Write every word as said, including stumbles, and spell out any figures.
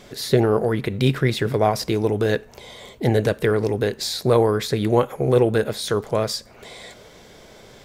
sooner, or you could decrease your velocity a little bit and end up there a little bit slower. So you want a little bit of surplus.